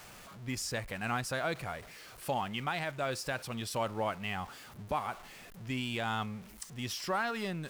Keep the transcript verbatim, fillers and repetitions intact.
this second. And I say, okay, fine, you may have those stats on your side right now, but the um, the Australian